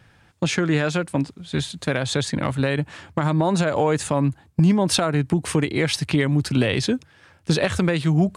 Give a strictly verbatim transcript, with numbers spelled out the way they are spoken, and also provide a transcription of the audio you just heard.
van Shirley Hazzard, want ze is in twintig zestien overleden. Maar haar man zei ooit van, niemand zou dit boek voor de eerste keer moeten lezen. Het is echt een beetje hoe